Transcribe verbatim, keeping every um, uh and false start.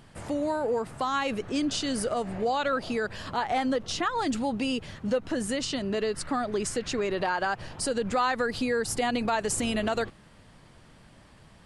Four or five inches of water here, uh, and the challenge will be the position that it's currently situated at. Uh, so the driver here standing by the scene, another